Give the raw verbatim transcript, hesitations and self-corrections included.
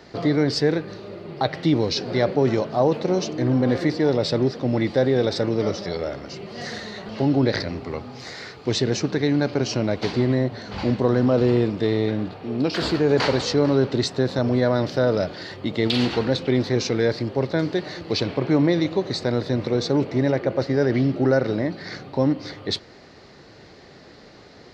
Tienen ser activos de apoyo a otros en un beneficio de la salud comunitaria y de la salud de los ciudadanos. Pongo un ejemplo. Pues si resulta que hay una persona que tiene un problema de, de no sé si de depresión o de tristeza muy avanzada y que un, con una experiencia de soledad importante, pues el propio médico que está en el centro de salud tiene la capacidad de vincularle con